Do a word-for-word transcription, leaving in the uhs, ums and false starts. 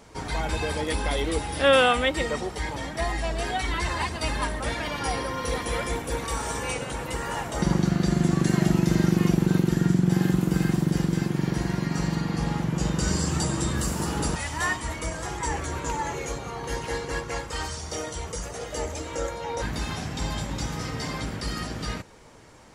มาเดินไปไกลๆด้วยเออไม่ถึงจะพูดเดินไปเรื่อยๆนะแต่แรกจะไปขับรถไปเลยโรงเรียน